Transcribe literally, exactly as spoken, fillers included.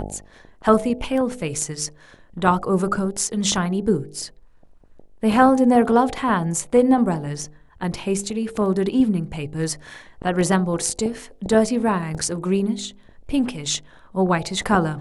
hats, healthy pale faces, dark overcoats and shiny boots. They held in their gloved hands thin umbrellas and hastily folded evening papers that resembled stiff, dirty rags of greenish, pinkish, or whitish color.